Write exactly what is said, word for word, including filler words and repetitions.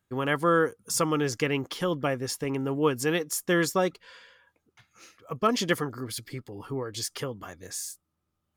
whenever someone is getting killed by this thing in the woods, and it's there's like a bunch of different groups of people who are just killed by this